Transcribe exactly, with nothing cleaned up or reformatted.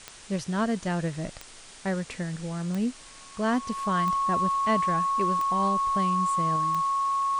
"There's not a doubt of it," I returned warmly, glad to find that with Edra it was all plain sailing.